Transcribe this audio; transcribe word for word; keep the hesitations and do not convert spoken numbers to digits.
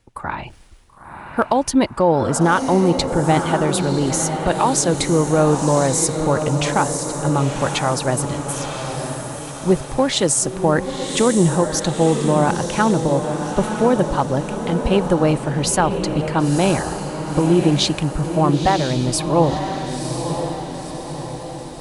cry. Her ultimate goal is not only to prevent Heather's release, but also to erode Laura's support and trust among Port Charles residents. With Portia's support, Jordan hopes to hold Laura accountable before the public and pave the way for herself to become mayor, believing she can perform better in this role.